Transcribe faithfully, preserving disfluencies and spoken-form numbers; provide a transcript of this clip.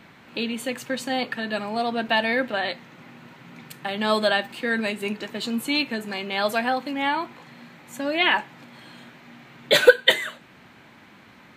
eighty-six percent. Could have done a little bit better, but I know that I've cured my zinc deficiency because my nails are healthy now. So yeah.